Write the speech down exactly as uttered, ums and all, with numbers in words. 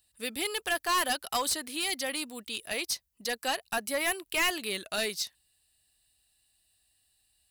विभिन्न प्रकारक औषधीय जड़ी बूटी अछि जकर अध्ययन कयल गेल अछि।